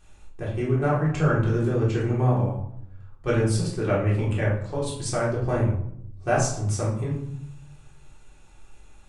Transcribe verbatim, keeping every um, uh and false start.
that he would not return to the village of Numabo, but insisted on making camp close beside the plain, lest in some in